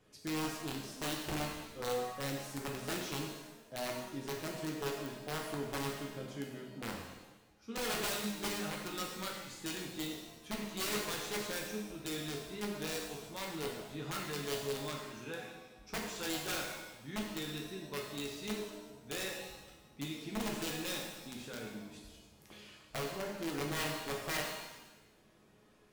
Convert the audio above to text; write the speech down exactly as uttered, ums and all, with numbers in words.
experience in statecraft uh, and civilization, and is a country that is also going to contribute more. Şunu özellikle hatırlatmak isterim ki Türkiye başta Selçuklu Devleti ve Osmanlı Cihan Devleti olmak üzere çok sayıda büyük devletin bakiyesi ve birikimi üzerine inşa edilmiştir. I would like to remind the fact